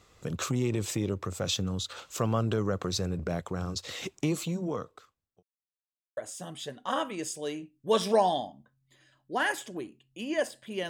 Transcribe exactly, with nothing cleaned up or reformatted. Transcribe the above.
and creative theater professionals from underrepresented backgrounds. If you work... Assumption obviously was wrong. Last week, E S P N